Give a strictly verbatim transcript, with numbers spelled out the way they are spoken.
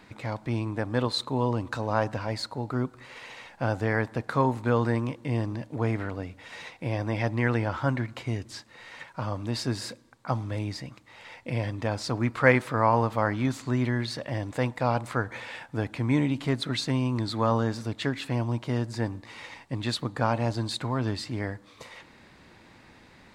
Out being the middle school and Collide, the high school group, uh, there at the Cove building in Waverly. And they had nearly one hundred kids. Um, this is amazing. And uh, so we pray for all of our youth leaders and thank God for the community kids we're seeing as well as the church family kids and, and just what God has in store this year.